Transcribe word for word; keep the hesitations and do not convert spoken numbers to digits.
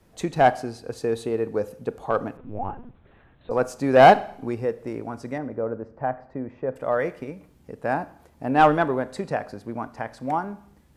two taxes associated with Department one. So let's do that. We hit the, once again, we go to this tax two Shift R A key, hit that. And now remember, we want two taxes. We want tax one